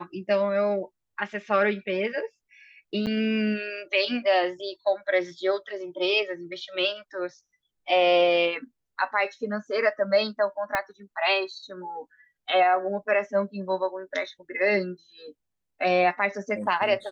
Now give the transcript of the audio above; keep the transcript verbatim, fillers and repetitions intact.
Então, eu assessoro empresas em vendas e compras de outras empresas, investimentos, é, a parte financeira também, então, contrato de empréstimo, é, alguma operação que envolva algum empréstimo grande, é, a parte societária Entendi.